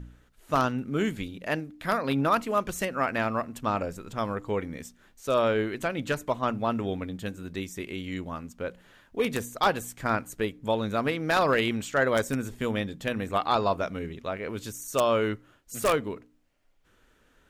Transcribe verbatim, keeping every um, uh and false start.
fun movie, and currently ninety-one percent right now on Rotten Tomatoes at the time of recording this. So it's only just behind Wonder Woman in terms of the D C E U ones, but we just, I just can't speak volumes. I mean, Mallory, even straight away, as soon as the film ended, turned to me, he's like, I love that movie. Like, it was just so, so good.